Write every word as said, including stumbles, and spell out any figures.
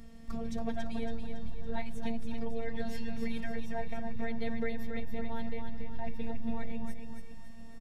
Culture wanna be a light skin people were just greener, so I can bread them brave for if they want it. I feel more eggs.